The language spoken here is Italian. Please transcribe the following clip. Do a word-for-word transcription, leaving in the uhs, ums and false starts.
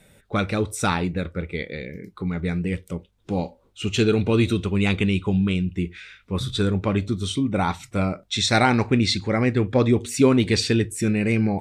qualche outsider, perché eh, come abbiamo detto può succedere un po' di tutto, quindi anche nei commenti può succedere un po' di tutto sul draft. Ci saranno quindi sicuramente un po' di opzioni che selezioneremo